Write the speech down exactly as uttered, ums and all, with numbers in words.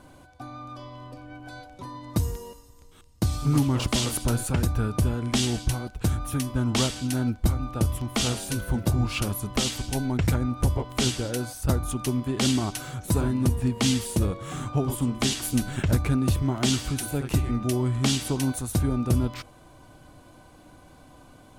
Nur mal Spaß beiseite, der Leopard zwingt den rappenden Panther zum Fressen von Kuhscheiße. Dazu braucht man keinen Pop-Up-Filter, er ist halt so dumm wie immer. Seine Devise, Hose und Wichsen, er kann nicht mal einen Freestyle kicken. Wohin soll uns das führen, deine